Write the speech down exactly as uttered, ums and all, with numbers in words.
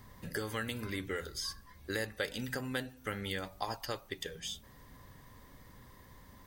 The governing Liberals, led by incumbent Premier Arthur Peters.